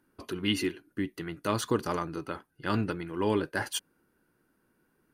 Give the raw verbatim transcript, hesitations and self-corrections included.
Viisil püüti mind taaskord alandada ja anda minu loole tähtsust.